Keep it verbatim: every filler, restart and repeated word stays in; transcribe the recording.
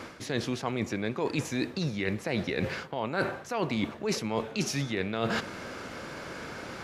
证书上面只能够一直一延再延哦，那到底为什么一直延呢？